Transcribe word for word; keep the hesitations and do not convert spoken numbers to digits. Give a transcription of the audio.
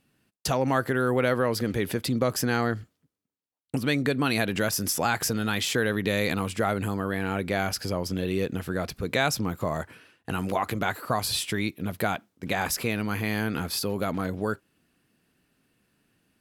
telemarketer or whatever. I was getting paid fifteen bucks an hour. I was making good money. I had to dress in slacks and a nice shirt every day. And I was driving home. I ran out of gas because I was an idiot and I forgot to put gas in my car. And I'm walking back across the street and I've got the gas can in my hand. I've still got my work